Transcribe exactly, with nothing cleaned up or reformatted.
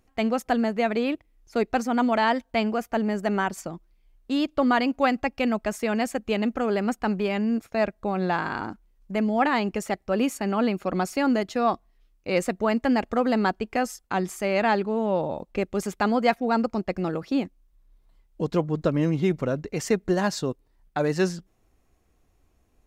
tengo hasta el mes de abril, soy persona moral, tengo hasta el mes de marzo. Y tomar en cuenta que en ocasiones se tienen problemas también, Fer, con la demora en que se actualice, ¿no?, la información. De hecho, eh, se pueden tener problemáticas al ser algo que pues estamos ya jugando con tecnología. Otro punto también muy importante, ese plazo, a veces